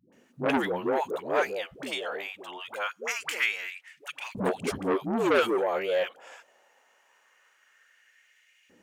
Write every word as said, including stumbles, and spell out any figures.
Everyone, welcome. I am Peter A. DeLuca, aka the Pop Culture Bro. You know who I am.